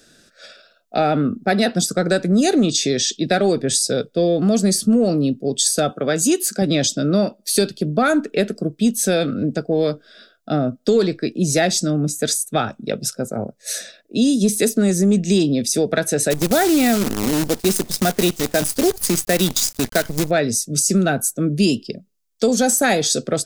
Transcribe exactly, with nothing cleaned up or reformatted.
Понятно, что когда ты нервничаешь и торопишься, то можно и с молнией полчаса провозиться, конечно, но все-таки бант – это крупица такого толика изящного мастерства, я бы сказала. И, естественно, замедление всего процесса одевания. Вот если посмотреть реконструкции исторические, как одевались в восемнадцатом веке, то ужасаешься просто